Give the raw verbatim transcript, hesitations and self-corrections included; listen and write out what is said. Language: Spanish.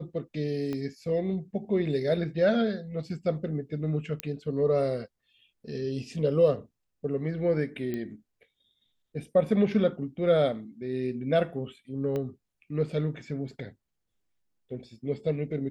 porque son un poco ilegales ya, eh, no se están permitiendo mucho aquí en Sonora eh, y Sinaloa, por lo mismo de que esparce mucho la cultura de, de narcos y no, no es algo que se busca. Entonces no están muy permitidos.